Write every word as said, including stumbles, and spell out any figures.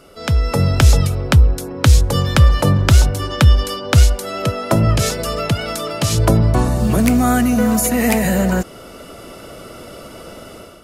मनमानियों से